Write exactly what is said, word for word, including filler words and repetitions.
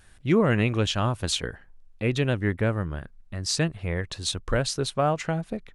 You are an English officer, agent of your government, and sent here to suppress this vile traffic?